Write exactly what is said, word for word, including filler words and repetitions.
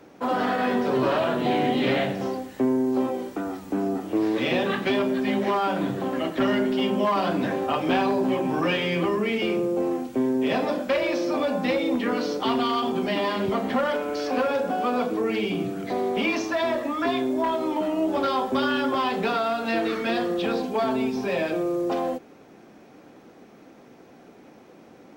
Learn to love you yet. In fifty-one, McCurkey won a medal for bravery. In the face of a dangerous, unarmed man, McCurk stood for the free. He said, make one move and I'll fire my gun, and he meant just what he said.